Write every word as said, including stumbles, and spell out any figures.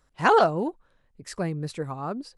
"Hello!" exclaimed Mister Hobbs.